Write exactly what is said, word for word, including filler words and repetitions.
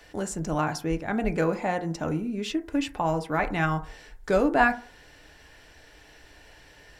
listen to last week, I'm going to go ahead and tell you, you should push pause right now. Go back